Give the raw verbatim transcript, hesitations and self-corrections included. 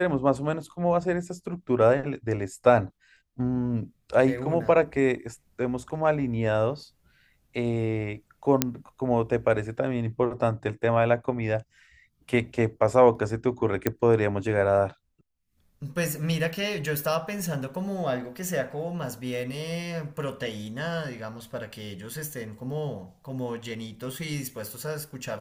tenemos más o menos cómo va a ser esta estructura del, del stand. Mm, ahí de como una. para que estemos como alineados, eh, con, como te parece también importante el tema de la comida, ¿qué, qué pasabocas se te ocurre que podríamos llegar a dar? Pues mira que yo estaba pensando como algo que sea como más bien eh, proteína, digamos, para que ellos estén como, como llenitos y dispuestos a escuchar